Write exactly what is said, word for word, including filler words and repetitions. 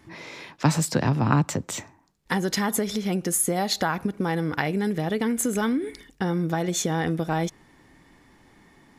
Was hast du erwartet? Also tatsächlich hängt es sehr stark mit meinem eigenen Werdegang zusammen, ähm, weil ich ja im Bereich